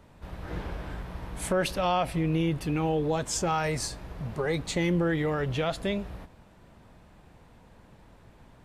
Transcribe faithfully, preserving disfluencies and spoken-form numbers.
First off, you need to know what size brake chamber you're adjusting.